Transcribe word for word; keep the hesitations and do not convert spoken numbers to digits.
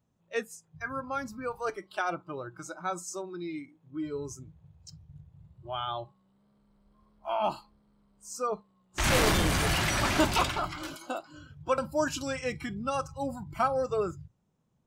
It's it reminds me of like a caterpillar because it has so many wheels and wow. Oh, so so amazing. But unfortunately, it could not overpower those